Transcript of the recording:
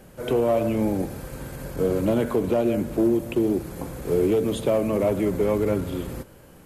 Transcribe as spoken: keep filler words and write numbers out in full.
Na nekom daljem putu jednostavno Radio Beograd